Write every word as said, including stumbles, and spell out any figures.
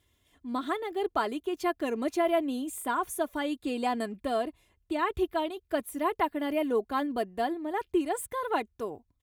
महानगरपालिकेच्या कर्मचाऱ्यांनी साफसफाई केल्यानंतर त्या ठिकाणी कचरा टाकणाऱ्या लोकांबद्दल मला तिरस्कार वाटतो.